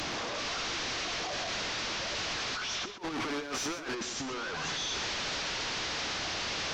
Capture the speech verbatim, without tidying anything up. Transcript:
Что вы привязались с нами?